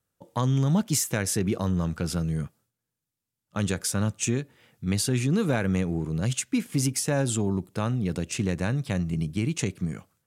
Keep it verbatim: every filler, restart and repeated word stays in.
anlamak isterse bir anlam kazanıyor. Ancak sanatçı mesajını verme uğruna hiçbir fiziksel zorluktan ya da çileden kendini geri çekmiyor.